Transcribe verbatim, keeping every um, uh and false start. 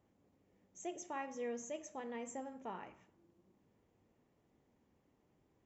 six five zero six one nine seven five